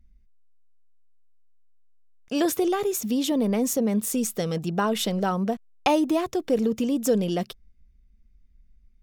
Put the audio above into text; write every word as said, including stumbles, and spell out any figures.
Lo Stellaris Vision Enhancement System di Bausch and Lomb è ideato per l'utilizzo nella